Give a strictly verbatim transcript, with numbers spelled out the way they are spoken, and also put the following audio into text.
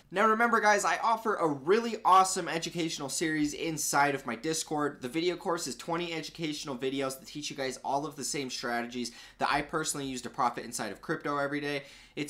Now remember guys, I offer a really awesome educational series inside of my Discord. The video course is twenty educational videos that teach you guys all of the same strategies that I personally use to profit inside of crypto every day. It's